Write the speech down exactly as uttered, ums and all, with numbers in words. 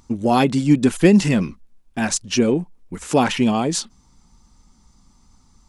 "Why do you defend him?" asked Joe, with flashing eyes.